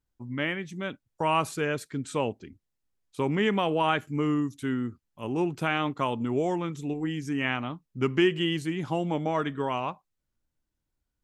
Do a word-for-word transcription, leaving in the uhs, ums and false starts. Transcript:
management process consulting. So me and my wife moved to a little town called New Orleans, Louisiana, the Big Easy, home of Mardi Gras.